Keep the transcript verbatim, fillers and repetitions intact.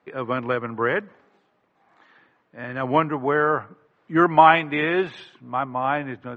of unleavened bread. And I wonder where your mind is. My mind is